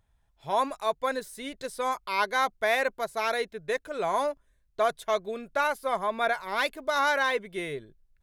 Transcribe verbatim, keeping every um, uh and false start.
हम अपन सीटसँ आगाँ पैर पसारैत देखलहुँ तऽ छगुन्तासँ हमर आँखि बाहर आबि गेल।